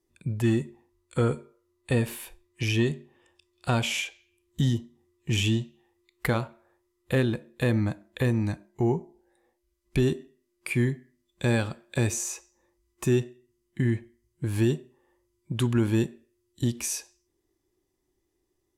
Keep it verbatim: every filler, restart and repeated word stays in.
D, E, F, G, H, I, J, K, L, M, N, O, P, Q, R, S, T, U, V, W, X.